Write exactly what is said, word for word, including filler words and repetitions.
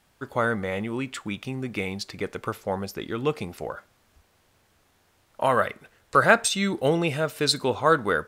require manually tweaking the gains to get the performance that you're looking for. Alright, perhaps you only have physical hardware,